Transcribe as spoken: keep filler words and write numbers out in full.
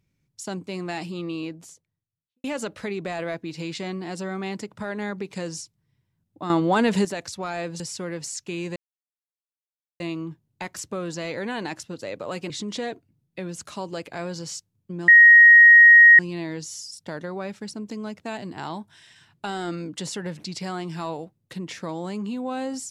something that he needs. He has a pretty bad reputation as a romantic partner because um, one of his ex-wives is sort of scathing expose, or not an expose, but like a relationship. It was called like I Was a Millionaire's Starter Wife or something like that in Elle. Um, just sort of detailing how controlling he was.